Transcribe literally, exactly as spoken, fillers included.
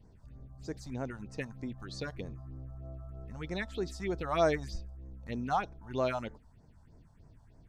sixteen ten feet per second. And we can actually see with our eyes and not rely on a